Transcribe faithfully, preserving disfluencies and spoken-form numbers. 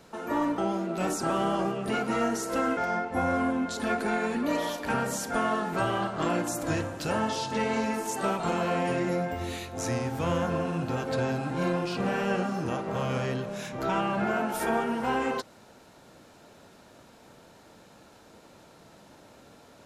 Und das waren die ersten, und der König Kaspar war als Dritter stets dabei. Sie wanderten in schneller Eil, kamen von weit